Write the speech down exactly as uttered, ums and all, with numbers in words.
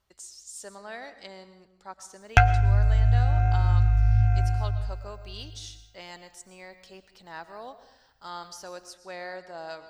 It's similar in proximity to Orlando. Um, it's called Cocoa Beach, and it's near Cape Canaveral. Um, so it's where the